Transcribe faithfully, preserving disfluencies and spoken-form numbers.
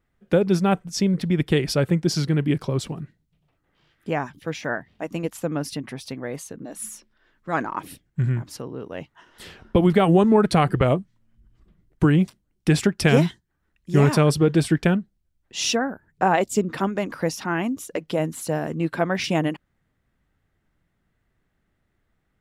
that does not seem to be the case. I think this is going to be a close one. Yeah, for sure. I think it's the most interesting race in this runoff. Mm-hmm. Absolutely. But we've got one more to talk about. Bree, District ten. Yeah. You yeah. want to tell us about District ten? Sure. Uh, it's incumbent Chris Hines against uh, newcomer Shannon.